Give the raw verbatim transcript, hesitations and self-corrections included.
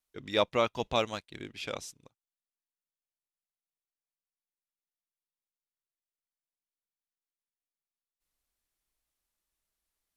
Bir yaprağı koparmak gibi bir şey aslında.